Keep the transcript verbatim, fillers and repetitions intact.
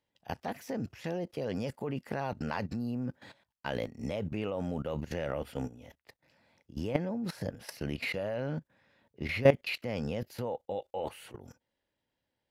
a tak jsem přeletěl několikrát nad ním, ale nebylo mu dobře rozumět. Jenom jsem slyšel, že čte něco o oslu.